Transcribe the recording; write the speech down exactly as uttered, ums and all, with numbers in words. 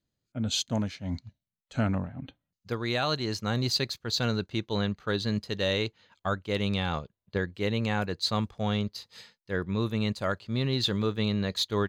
an astonishing turnaround. The reality is ninety-six percent of the people in prison today are getting out. They're getting out at some point. They're moving into our communities or moving in next door